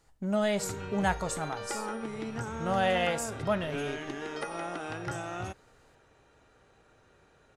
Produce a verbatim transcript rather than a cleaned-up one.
No es una cosa más. No es... Bueno, y...